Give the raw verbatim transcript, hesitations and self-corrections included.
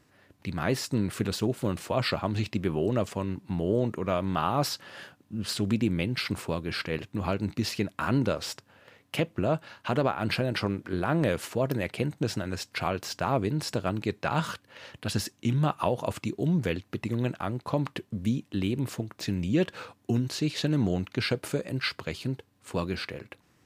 Die meisten Philosophen und Forscher haben sich die Bewohner von Mond oder Mars so wie die Menschen vorgestellt, nur halt ein bisschen anders. Kepler hat aber anscheinend schon lange vor den Erkenntnissen eines Charles Darwins daran gedacht, dass es immer auch auf die Umweltbedingungen ankommt, wie Leben funktioniert, und sich seine Mondgeschöpfe entsprechend vorgestellt.